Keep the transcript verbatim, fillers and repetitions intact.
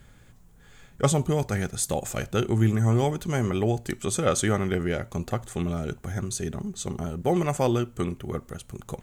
Jag som pratar heter Starfighter och vill ni höra av er till mig med låttips och sådär så gör ni det via kontaktformuläret på hemsidan som är bombernafaller punkt wordpress punkt com.